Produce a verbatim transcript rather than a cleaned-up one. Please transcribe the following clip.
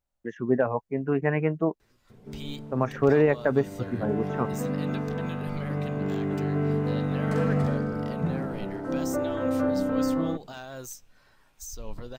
যে সুবিধা হোক, কিন্তু এখানে কিন্তু তোমার শরীরে একটা বেশ ক্ষতি হয়, বুঝছো?